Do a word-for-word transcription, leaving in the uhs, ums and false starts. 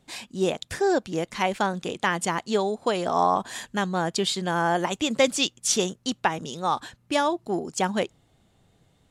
也特别开放给大家优惠哦。那么就是呢，来电登记前一百名哦，标股将会